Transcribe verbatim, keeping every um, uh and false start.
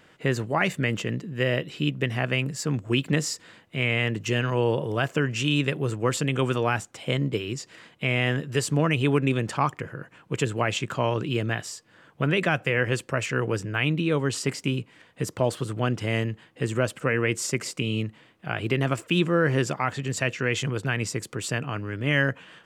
His wife mentioned that he'd been having some weakness and general lethargy that was worsening over the last ten days. And this morning, he wouldn't even talk to her, which is why she called E M S. When they got there, his pressure was ninety over sixty. His pulse was one ten. His respiratory rate sixteen. Uh, he didn't have a fever. His oxygen saturation was ninety-six percent on room air.